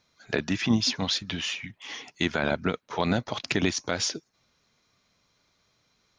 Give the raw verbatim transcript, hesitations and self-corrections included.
La définition ci-dessus est valable pour n'importe quel espace.